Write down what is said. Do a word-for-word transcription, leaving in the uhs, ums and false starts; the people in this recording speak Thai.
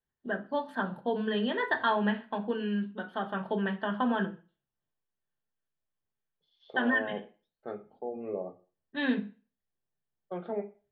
แบบพวกสังคมอะไรเงี้ยน่าจะเอาไหมของคุณแบบสอบสังคมไหมตอนเข้ามหนึ่งสอจำได้ไหมบสังคมเหรออืมค่อนข้าง